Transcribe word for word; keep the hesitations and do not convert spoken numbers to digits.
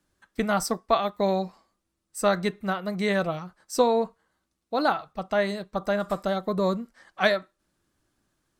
Pinasok pa ako sa gitna ng giyera. So, wala. Patay, patay na patay ako doon. Ay,